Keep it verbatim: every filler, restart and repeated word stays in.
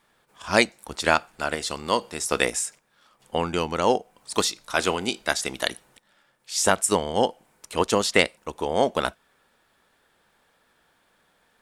はい、こちらナレーションのテストです。音量ムラを少し過剰に出してみたり、視察音を強調して録音を行って